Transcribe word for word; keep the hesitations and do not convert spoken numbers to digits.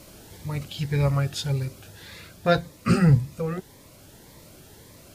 Might keep it, I might sell it. But